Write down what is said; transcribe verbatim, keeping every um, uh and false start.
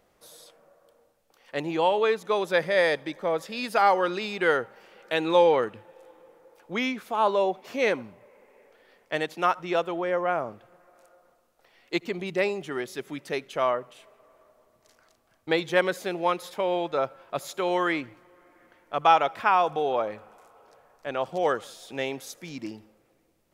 And he always goes ahead because he's our leader and Lord. We follow him, and it's not the other way around. It can be dangerous if we take charge. Mae Jemison once told a, a story about a cowboy and a horse named Speedy.